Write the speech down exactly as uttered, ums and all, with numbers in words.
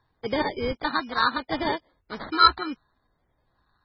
यदा एकः ग्राहकः अस्माकं